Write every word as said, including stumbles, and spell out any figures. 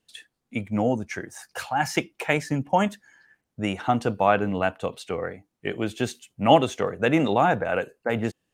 ignore the truth. Classic case in point, the Hunter Biden laptop story. It was just not a story. They didn't lie about it. They just